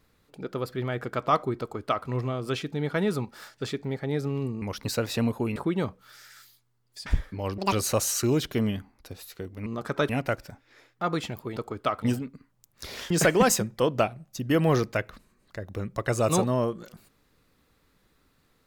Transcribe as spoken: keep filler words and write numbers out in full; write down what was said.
это воспринимает как атаку и такой, так, нужно защитный механизм, защитный механизм... Может, не совсем и хуйню. Хуйню. Может, даже со ссылочками, то есть как бы... Накатать... Не так-то. Обычно хуйня. Такой, так. Не, не согласен, то да, тебе может так как бы показаться, ну, но...